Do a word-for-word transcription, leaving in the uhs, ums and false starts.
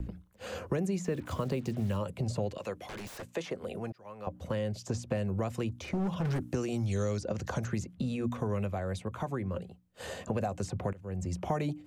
Renzi said Conte did not consult other parties sufficiently when drawing up plans to spend roughly two hundred billion euros of the country's E U coronavirus recovery money. And without the support of Renzi's party,